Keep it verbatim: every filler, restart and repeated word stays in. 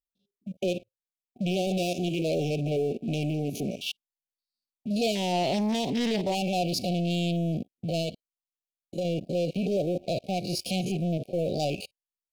But beyond that, we really had no, no new information. Yeah, and not meeting blackout is going to mean that the, the people at Packers can't even report, like,